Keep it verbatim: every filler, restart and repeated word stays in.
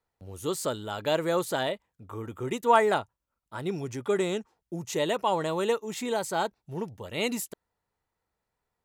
म्हजो सल्लागार वेवसाय घडघडीत वाडला, आनी म्हजेकडेन उंचेल्या पांवड्यावयले अशील आसात म्हूण बरें दिसता.